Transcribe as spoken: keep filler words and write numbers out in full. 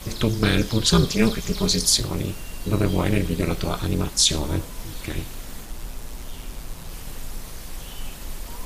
il tuo bel pulsantino che ti posizioni dove vuoi nel video la tua animazione, ok?